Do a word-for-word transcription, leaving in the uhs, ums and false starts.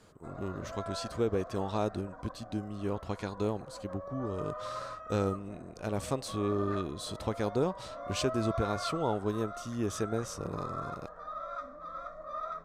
Le, je crois que le site web a été en rade une petite demi-heure, trois quarts d'heure, ce qui est beaucoup. Euh, euh, à la fin de ce, ce trois quarts d'heure, le chef des opérations a envoyé un petit S M S à la,